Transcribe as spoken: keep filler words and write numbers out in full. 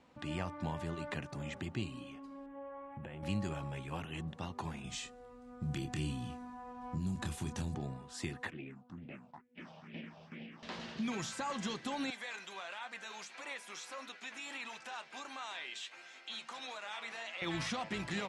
B Automóvel e Cartões B P I. Bem-vindo à maior rede de balcões. B P I. Nunca foi tão bom ser cliente. Nos saldos de outono e inverno do Arábida, os preços são de pedir e lutar por mais. E como o Arábida é o shopping que lhe